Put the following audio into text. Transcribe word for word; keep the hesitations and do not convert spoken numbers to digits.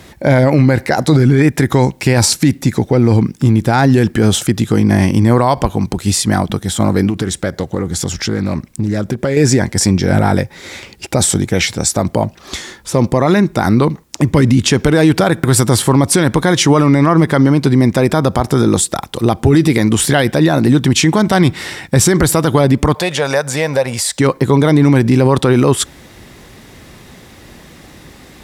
eh, un mercato dell'elettrico che è asfittico, quello in Italia è il più asfittico in, in Europa, con pochissime auto che sono vendute rispetto a quello che sta succedendo negli altri paesi, anche se in generale il tasso di crescita sta un po', sta un po' rallentando. E poi dice: per aiutare questa trasformazione epocale ci vuole un enorme cambiamento di mentalità da parte dello Stato. La politica industriale italiana degli ultimi cinquanta anni è sempre stata quella di proteggere le aziende a rischio e con grandi numeri di lavoratori low